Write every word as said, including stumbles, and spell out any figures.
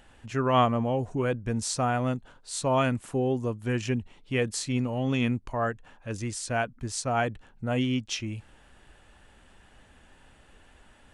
Geronimo, who had been silent, saw in full the vision he had seen only in part as he sat beside Naiche.